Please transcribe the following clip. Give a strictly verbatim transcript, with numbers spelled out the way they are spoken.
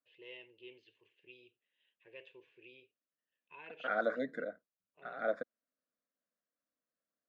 افلام جيمز فور فري، حاجات فور فري. عارف على شخص. فكرة اه. على فكرة